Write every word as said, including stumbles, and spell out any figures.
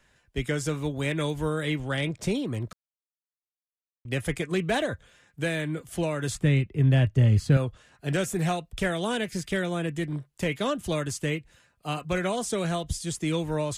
because of a win over a ranked team and significantly better than Florida State in that day. So it doesn't help Carolina because Carolina didn't take on Florida State, uh, but it also helps just the overall